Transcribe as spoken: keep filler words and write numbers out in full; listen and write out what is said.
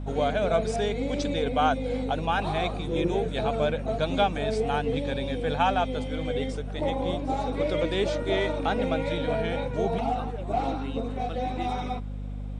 हुआ है और अब से कुछ देर बाद अनुमान है कि ये लोग यहाँ पर गंगा में स्नान भी करेंगे। फिलहाल आप तस्वीरों में देख सकते हैं कि उत्तर प्रदेश के अन्य मंत्री जो हैं वो भी